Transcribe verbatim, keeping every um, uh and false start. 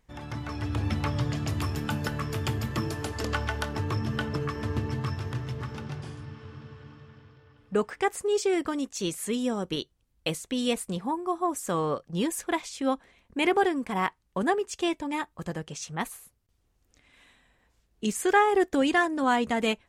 ろくがつにじゅうごにち水曜日、エスピーエス 日本語放送ニュースフラッシュをメルボルンから尾道ケイトがお届けします。イスラエルとイランの間で